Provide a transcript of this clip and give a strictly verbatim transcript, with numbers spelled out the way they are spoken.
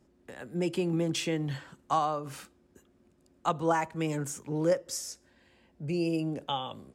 making mention of a black man's lips being um,